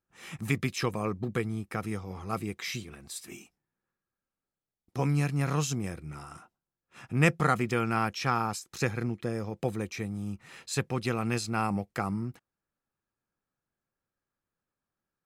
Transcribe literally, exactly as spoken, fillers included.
vybičoval bubeníka v jeho hlavě k šílenství. Poměrně rozměrná, nepravidelná část přehrnutého povlečení se poděla neznámo kam